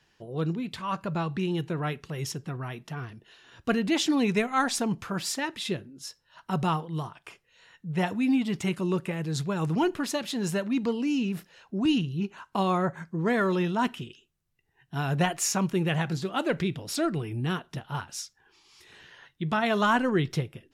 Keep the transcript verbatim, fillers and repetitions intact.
when we talk about being at the right place at the right time. But additionally, there are some perceptions about luck that we need to take a look at as well. The one perception is that we believe we are rarely lucky. Uh, that's something that happens to other people, certainly not to us. You buy a lottery ticket.